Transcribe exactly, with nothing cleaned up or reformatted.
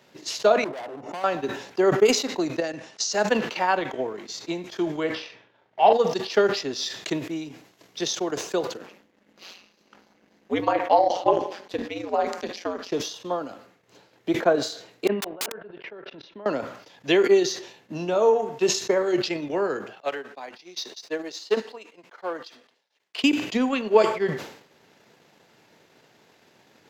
study that and find that there are basically then seven categories into which all of the churches can be just sort of filtered. We might all hope to be like the church of Smyrna, because in the letter to the church in Smyrna, there is no disparaging word uttered by Jesus. There is simply encouragement. Keep doing what you're